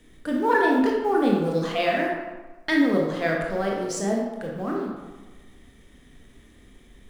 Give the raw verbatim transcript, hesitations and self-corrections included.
"Good morning, good morning, little hare." And the little hare politely said, "Good morning."